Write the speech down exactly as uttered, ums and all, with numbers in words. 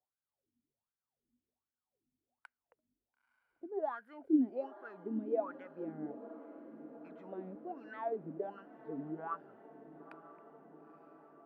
Ebi wɔ adze nti na yɛnkɔ edwuma yɛ wɔ da biara. Edwumayɛfo nyinaa dzi da no dzi mmoa ho.